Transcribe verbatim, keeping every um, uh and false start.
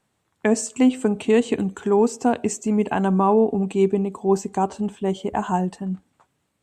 Östlich von Kirche und Kloster ist die mit einer Mauer umgebene große Gartenfläche erhalten.